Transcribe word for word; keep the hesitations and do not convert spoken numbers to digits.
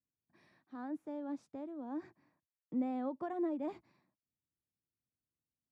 反省はしてるわ。ねえ、怒らないで。